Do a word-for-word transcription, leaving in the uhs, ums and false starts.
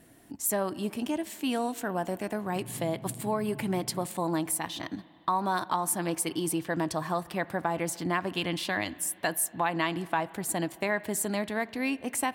So you can get a feel for whether they're the right fit before you commit to a full-length session. Alma also makes it easy for mental health care providers to navigate insurance. That's why ninety-five percent of therapists in their directory accept